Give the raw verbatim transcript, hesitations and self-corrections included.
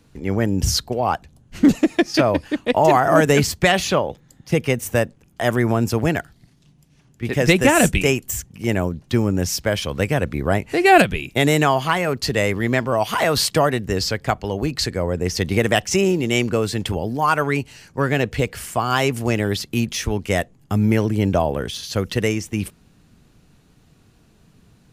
you win squat. So, or are they special tickets that everyone's a winner? Because they the gotta state's, be. you know, doing this special. They got to be, right? They got to be. And in Ohio today, remember, Ohio started this a couple of weeks ago where they said, you get a vaccine, your name goes into a lottery. We're going to pick five winners. Each will get a million dollars. So today's the